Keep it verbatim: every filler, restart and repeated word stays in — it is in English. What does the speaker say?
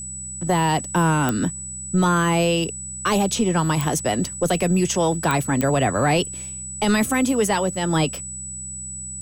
that um, my I had cheated on my husband with like a mutual guy friend or whatever, right? And my friend who was out with them like